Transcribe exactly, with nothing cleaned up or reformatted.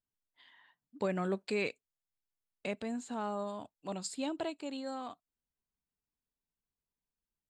Bueno, lo que he pensado, bueno, siempre he querido